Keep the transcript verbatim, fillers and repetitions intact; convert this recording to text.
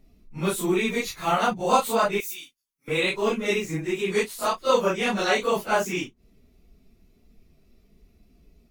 ਮਸੂਰੀ ਵਿੱਚ ਖਾਣਾ ਬਹੁਤ ਸੁਆਦੀ ਸੀ। ਮੇਰੇ ਕੋਲ ਮੇਰੀ ਜ਼ਿੰਦਗੀ ਵਿੱਚ ਸਭ ਤੋਂ ਵਧੀਆ ਮਲਾਈ ਕੋਫਤਾ ਸੀ।